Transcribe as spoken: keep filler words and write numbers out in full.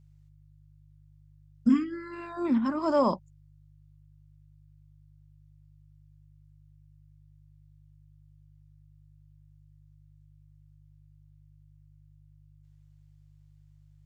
うーん、なるほど。